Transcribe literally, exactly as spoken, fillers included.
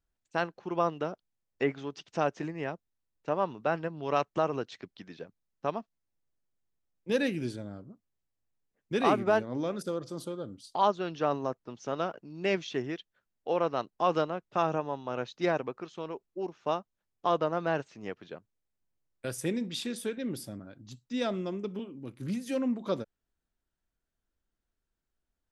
Sen kurbanda egzotik tatilini yap. Tamam mı? Ben de Muratlarla çıkıp gideceğim. Tamam. Nereye gideceksin abi? Nereye Abi gideceksin? ben Allah'ını seversen söyler misin? az önce anlattım sana. Nevşehir, oradan Adana, Kahramanmaraş, Diyarbakır, sonra Urfa, Adana, Mersin yapacağım. Ya senin bir şey söyleyeyim mi sana? Ciddi anlamda bu bak vizyonun bu kadar.